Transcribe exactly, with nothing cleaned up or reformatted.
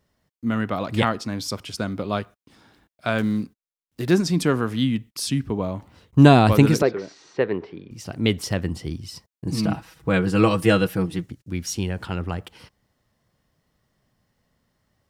memory about like yeah. character names and stuff just then, but like um, it doesn't seem to have reviewed super well. No, I think it's like seventies, like mid seventies and mm. stuff. Whereas a lot of the other films we've seen are kind of like